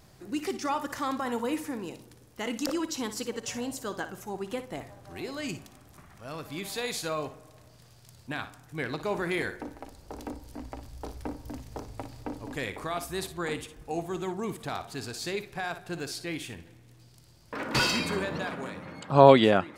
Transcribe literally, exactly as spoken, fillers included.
We could draw the Combine away from you. That'd give you a chance to get the trains filled up before we get there. Really? Well, if you say so. Now, come here, look over here. Okay, across this bridge, over the rooftops, is a safe path to the station. You two head that way. Oh, yeah.